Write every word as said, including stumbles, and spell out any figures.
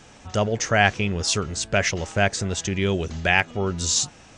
double tracking with certain special effects in the studio with backwards